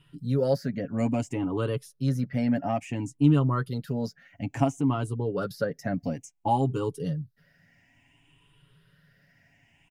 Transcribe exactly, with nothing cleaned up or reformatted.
You also get robust analytics, easy payment options, email marketing tools, and customizable website templates, all built in.